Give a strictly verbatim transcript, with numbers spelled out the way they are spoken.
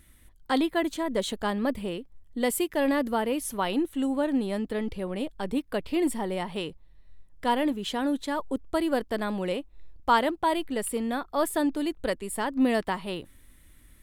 अलीकडच्या दशकांमध्ये, लसीकरणाद्वारे स्वाइन फ्लूवर नियंत्रण ठेवणे अधिक कठीण झाले आहे, कारण विषाणूच्या उत्परिवर्तनामुळे पारंपरिक लसींना असंतुलित प्रतिसाद मिळत आहे.